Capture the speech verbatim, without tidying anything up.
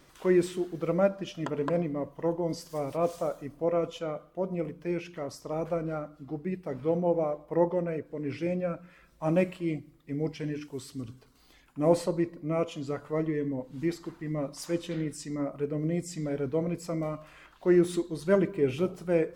koji su u dramatičnim vremenima progonstva, rata i poraća podnijeli teška stradanja, gubitak domova, progone i poniženja, a neki i mučeničku smrt. Na osobit način zahvaljujemo biskupima, svećenicima, redovnicima i redovnicama koji su uz velike žrtve